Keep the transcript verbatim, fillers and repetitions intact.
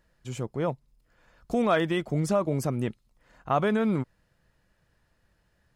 주셨고요. 콩 아이디 공사공삼 님, 아베는